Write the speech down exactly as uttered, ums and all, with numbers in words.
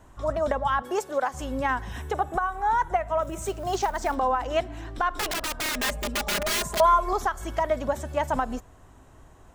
Ini udah mau habis durasinya. Cepet banget deh kalau Bisik nih Shahnaz yang bawain. Tapi gak apa-apa Besti, pokoknya selalu saksikan dan juga setia sama Bisik.